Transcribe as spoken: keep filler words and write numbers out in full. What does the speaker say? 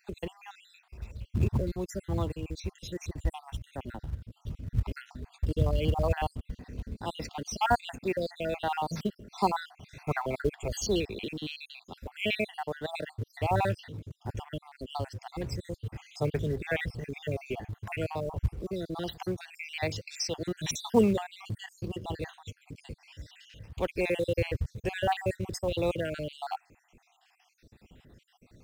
cariño y, y con mucho amor, y si te soy sincera, no estoy haciendo nada. Quiero ir ahora a descansar, quiero ir ahora a, bueno, bueno, pues sí, a comer, a volver a recuperar, a tomar un helado esta noche. Son definitivamente el día a día, pero no es tanto el día, es el segundo, el segundo año que así me tardamos, porque de verdad es mucho valor a